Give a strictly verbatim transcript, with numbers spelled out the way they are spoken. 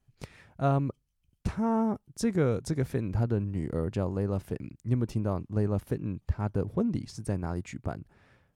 嗯，他这个这个 Fenton 他的女儿叫 Layla Fenton， 你有没有听到 Layla Fenton 他的婚礼是在哪里举办？